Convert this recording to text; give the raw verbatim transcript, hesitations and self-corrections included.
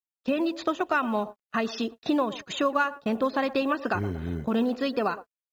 県立図書館も廃止、機能縮小が検討されていますが、うんうん、これについては